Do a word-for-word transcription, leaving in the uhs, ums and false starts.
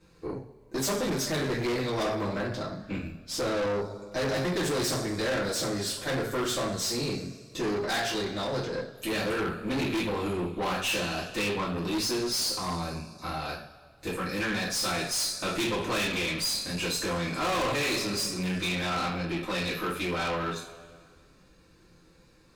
it's something that's kind of been gaining a lot of momentum. Mm-hmm. So I, I think there's really something there that somebody's kind of first on the scene to actually acknowledge it. Yeah, there are many people who watch uh, day one releases on uh, different internet sites of people playing games and just going, oh, hey, so this is a new game out, I'm going to be playing it for a few hours.